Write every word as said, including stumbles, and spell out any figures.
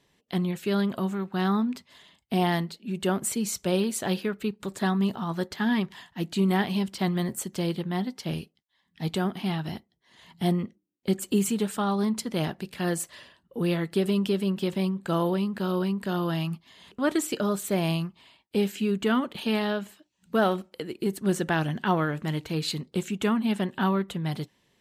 and you're feeling overwhelmed and you don't see space, I hear people tell me all the time, I do not have ten minutes a day to meditate. I don't have it. And it's easy to fall into that because we are giving, giving, giving, going, going, going. What is the old saying? If you don't have, well, it was about an hour of meditation. If you don't have an hour to meditate,